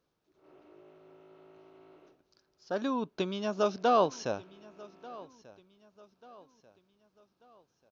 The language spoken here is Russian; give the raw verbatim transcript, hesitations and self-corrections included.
салют ты меня заждался